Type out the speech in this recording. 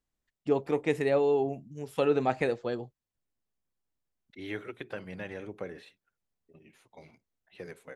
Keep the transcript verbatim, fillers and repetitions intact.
Yo creo que sería un, un usuario de magia de fuego. Y yo creo que también haría algo parecido. Y fue con magia de fuego.